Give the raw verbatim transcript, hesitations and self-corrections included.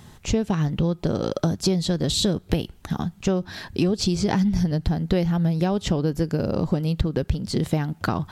缺乏很多的呃建设的设备，好，就尤其是安能的团队，他们要求的这个混凝土的品质非常高，